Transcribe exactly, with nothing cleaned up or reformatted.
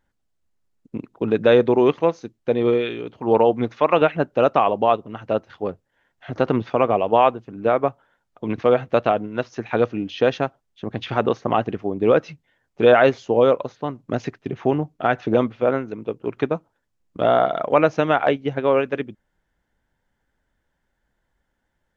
كل ده دوره يخلص التاني يدخل وراه، وبنتفرج احنا التلاتة على بعض. كنا احنا تلات اخوات، احنا التلاتة بنتفرج على بعض في اللعبة، وبنتفرج احنا التلاتة على نفس الحاجة في الشاشة، عشان ما كانش في حد اصلا معاه تليفون. دلوقتي تلاقي عيل صغير اصلا ماسك تليفونه قاعد في جنب فعلا زي ما انت بتقول كده، ما- ولا سامع اي حاجة ولا داري